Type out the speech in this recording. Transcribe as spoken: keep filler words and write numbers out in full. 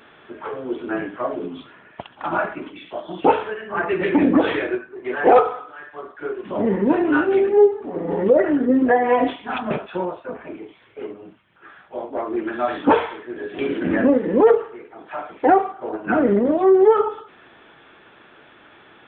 the cause of any problems. And I think he's spot on. I think he can share the, you know, iPod's good at all. I'm not at all, I still think it's in, well, well we were nice because it's easy to get on top of it.